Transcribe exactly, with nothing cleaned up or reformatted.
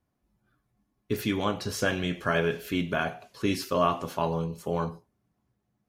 If you want to send me private feedback, please fill out the following form.